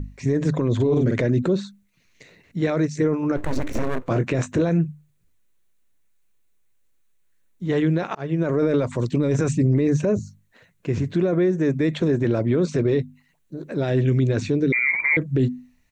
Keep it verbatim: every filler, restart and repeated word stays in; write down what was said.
accidentes con los juegos mecánicos y ahora hicieron una cosa que se llama Parque Aztlán. Y hay una, hay una rueda de la fortuna de esas inmensas que si tú la ves, de, de hecho desde el avión se ve la iluminación del